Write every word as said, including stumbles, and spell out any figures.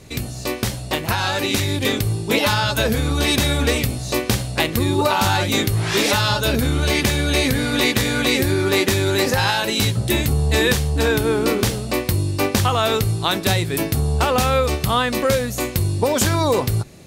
And how do you do? We are the Hooly Doolies. And who are you? We are the Hooly Dooly, Hooly Dooly, Hooly Doolies. How do you do? Hello, I'm David. Hello, I'm Bruce. Bonjour.